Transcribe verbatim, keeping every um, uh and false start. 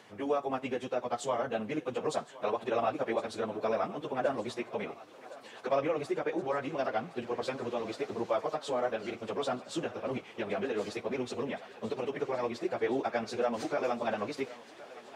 dua koma tiga juta kotak suara dan bilik pencoblosan. Dalam waktu tidak lama lagi K P U akan segera membuka lelang untuk pengadaan logistik pemilu. Kepala Biro Logistik K P U Boradi mengatakan tujuh puluh persen kebutuhan logistik berupa kotak suara dan bilik pencoblosan sudah terpenuhi yang diambil dari logistik pemilu sebelumnya. Untuk menutupi kekurangan logistik, K P U akan segera membuka lelang pengadaan logistik